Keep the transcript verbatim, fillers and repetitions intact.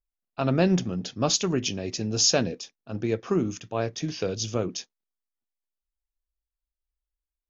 An amendment must originate in the Senate and be approved by a two-thirds vote.